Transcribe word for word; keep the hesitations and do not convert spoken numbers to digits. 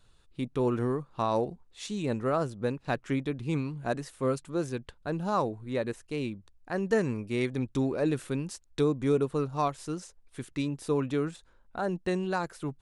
He told her how she and her husband had treated him at his first visit and how he had escaped, and then gave them two elephants, two beautiful horses, fifteen soldiers, and ten lakhs rupees.